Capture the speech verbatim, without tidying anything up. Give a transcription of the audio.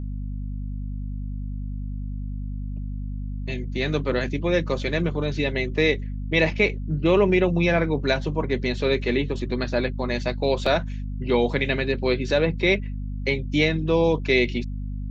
Entiendo, pero ese tipo de cauciones mejor sencillamente, mira, es que yo lo miro muy a largo plazo porque pienso de que listo, si tú me sales con esa cosa, yo genuinamente puedo decir, ¿sabes qué? Entiendo que quizás